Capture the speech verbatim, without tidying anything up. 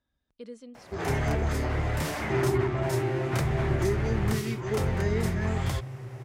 It is in